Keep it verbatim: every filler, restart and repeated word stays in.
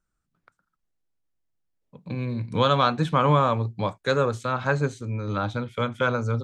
مم. وانا ما عنديش معلومه مؤكده، بس انا حاسس ان عشان الفئران فعلا زي ما انت